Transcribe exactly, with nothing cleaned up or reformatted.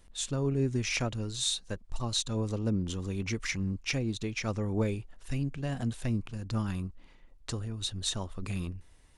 Slowly the shudders that passed over the limbs of the Egyptian chased each other away, faintly and faintly dying, till he was himself again.